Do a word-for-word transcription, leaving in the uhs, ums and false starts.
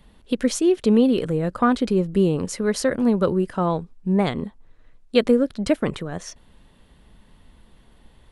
He perceived immediately a quantity of beings who were certainly what we call men, yet they looked different to us.